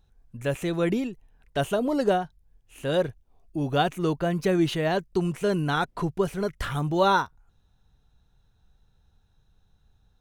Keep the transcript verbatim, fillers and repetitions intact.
जसे वडील तसा मुलगा. सर, उगाच लोकांच्या विषयात तुमचं नाक खुपसणं थांबवा.